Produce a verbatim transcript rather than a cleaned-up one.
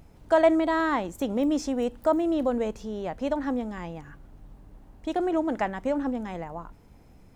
ก็เล่นไม่ได้สิ่งไม่มีชีวิตก็ไม่มีบนเวทีอ่ะพี่ต้องทำยังไงอ่ะพี่ก็ไม่รู้เหมือนกันนะพี่ต้องทำยังไงแล้วอ่ะ